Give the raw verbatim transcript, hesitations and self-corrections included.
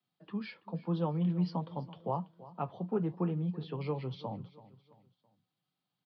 Touche, composé en mille huit cent trente-trois à propos des polémiques sur George Sand.